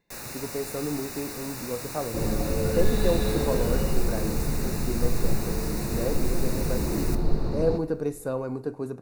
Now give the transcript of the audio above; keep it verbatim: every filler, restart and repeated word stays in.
Fico pensando muito em, em igual você falou, né? Tem que ter um psicológico pra isso, porque não tem, né? É muita pressão, é muita coisa